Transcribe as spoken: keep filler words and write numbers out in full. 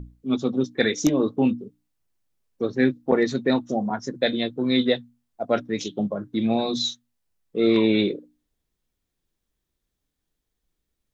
nosotros crecimos juntos. Entonces, por eso tengo como más cercanía con ella, aparte de que compartimos, eh,